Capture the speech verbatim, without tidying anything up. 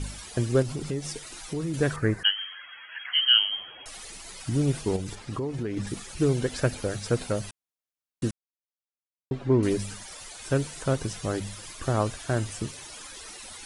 And when he is fully decorated, uniformed, gold-lated, plumed, et cetera, et cetera, he is glorious, self-satisfied, proud, handsome.